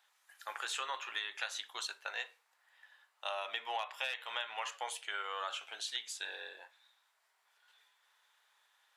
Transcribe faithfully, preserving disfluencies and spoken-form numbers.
impressionnant tous les classicos cette année. Euh, mais bon, après, quand même, moi je pense que la Champions League, c'est